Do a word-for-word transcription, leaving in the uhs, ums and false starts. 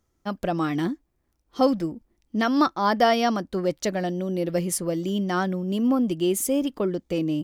ಪ್ರಮಾಣ: ಹೌದು, ನಮ್ಮ ಆದಾಯ ಮತ್ತು ವೆಚ್ಚಗಳನ್ನು ನಿರ್ವಹಿಸುವಲ್ಲಿ ನಾನು ನಿಮ್ಮೊಂದಿಗೆ ಸೇರಿಕೊಳ್ಳುತ್ತೇನೆ.